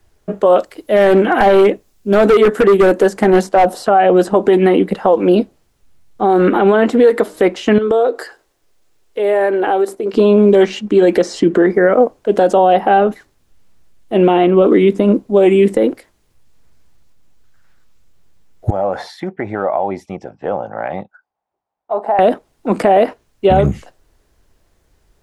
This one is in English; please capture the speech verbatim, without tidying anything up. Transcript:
book, and I know that you're pretty good at this kind of stuff, so I was hoping that you could help me. Um, I want it to be like a fiction book, and I was thinking there should be like a superhero, but that's all I have in mind. What were you think? What do you think? Well, a superhero always needs a villain, right? Okay. Okay. Yep.